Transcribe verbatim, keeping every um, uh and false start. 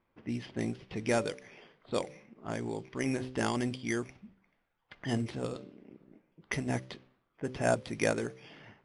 these things together. So I will bring this down in here and uh, connect the tab together.